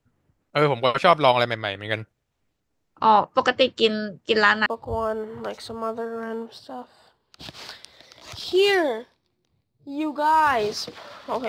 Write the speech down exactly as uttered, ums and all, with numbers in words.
เออผมก็ชอบลองอะไรใหม่ๆเหมือนกันอ๋อปกติกินกินร้านไหน Book one, like some other random stuff. Here, you guys. Okay.